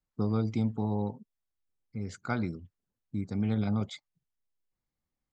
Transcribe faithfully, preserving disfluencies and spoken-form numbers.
todo el tiempo es cálido y también en la noche.